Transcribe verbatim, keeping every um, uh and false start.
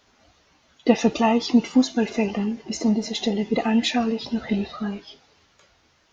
Der Vergleich mit Fußballfeldern ist an dieser Stelle weder anschaulich noch hilfreich.